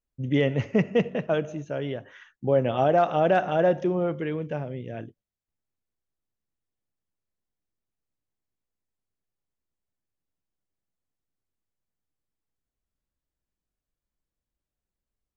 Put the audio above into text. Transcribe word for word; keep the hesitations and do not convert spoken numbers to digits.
Bien, a ver si sabía. Bueno, ahora, ahora, ahora tú me preguntas a mí, dale.